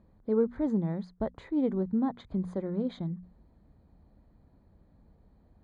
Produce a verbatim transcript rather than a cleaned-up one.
They were prisoners, but treated with much consideration.